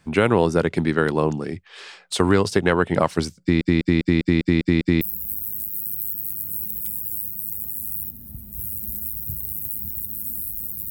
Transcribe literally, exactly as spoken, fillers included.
in general is that it can be very lonely. So real estate networking offers the the the the the the, the